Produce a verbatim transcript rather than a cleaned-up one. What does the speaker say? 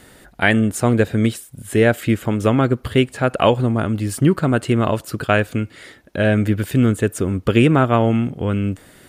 Ein Song, der für mich sehr viel vom Sommer geprägt hat, auch nochmal um dieses Newcomer-Thema aufzugreifen. Ähm, wir befinden uns jetzt so im Bremer Raum und